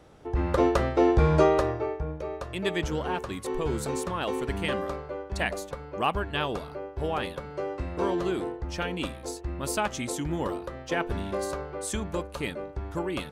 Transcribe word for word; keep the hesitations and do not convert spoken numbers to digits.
Individual athletes pose and smile for the camera. Text: Robert Naua, Hawaiian. Earl Liu, Chinese. Masachi Sumura, Japanese. Soo Book Kim, Korean.